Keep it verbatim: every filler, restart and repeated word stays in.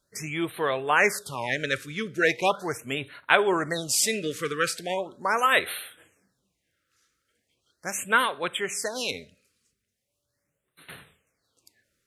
to you for a lifetime, and if you break up with me, I will remain single for the rest of my, my life. That's not what you're saying.